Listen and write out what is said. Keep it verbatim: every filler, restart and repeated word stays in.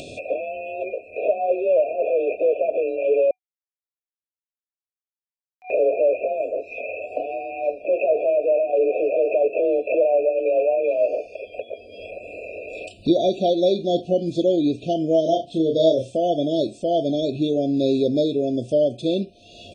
Yeah, okay, lead, no problems at all. You've come right up to about a five and eight, five and eight here on the uh, meter on the five ten.